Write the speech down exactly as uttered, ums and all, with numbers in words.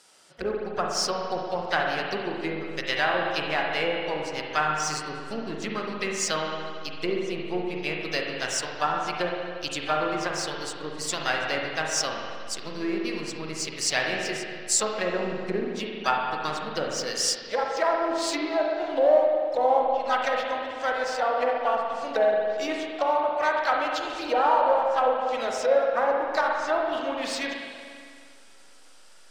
Preocupação com portaria do governo federal que readequa os repasses do Fundo de Manutenção e Desenvolvimento da Educação Básica e de valorização dos profissionais da educação. Segundo ele, os municípios cearenses sofrerão um grande impacto com as mudanças. Já se anuncia um novo corte na questão do diferencial de repasse do Fundeb. Isso torna praticamente inviável a saúde financeira na educação dos municípios.